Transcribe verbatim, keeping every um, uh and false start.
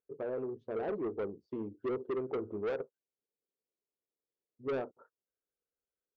te pagan un salario cuando, si ellos quieren continuar. Ya,